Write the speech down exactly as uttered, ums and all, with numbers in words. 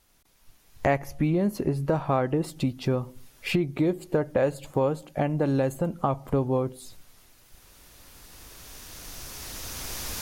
Experience is the hardest teacher. She gives the test first and the lesson afterwards.